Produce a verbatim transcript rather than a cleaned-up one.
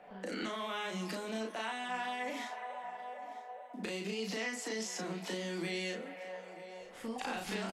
And no, I ain't gonna lie, baby, this is something real. I feel